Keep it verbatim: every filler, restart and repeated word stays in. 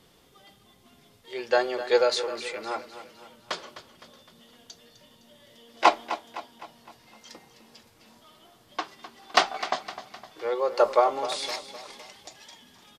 y el daño queda solucionado. Luego tapamos